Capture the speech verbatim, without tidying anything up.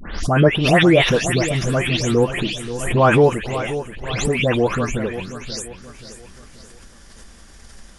by making every effort to get information to Lord Keith, who I've ordered here, to complete their water and provisions.